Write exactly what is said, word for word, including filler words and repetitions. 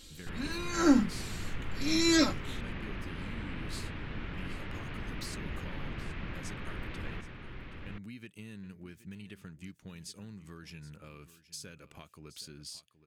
very different ways. You might be able to use the apocalypse, so-called, as an archetype and weave it in with many different viewpoints' own version of said apocalypses.